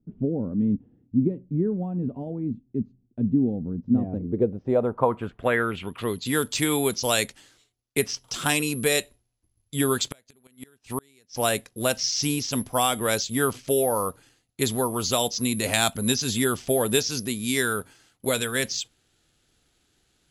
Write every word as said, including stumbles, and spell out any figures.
for. I mean, you get year one is always it's a do-over. It's nothing. Yeah, because it's the other coaches, players, recruits. Year two, it's like it's tiny bit you're expected to win. Year three, it's like let's see some progress. Year four is where results need to happen. This is year four. This is the year, whether it's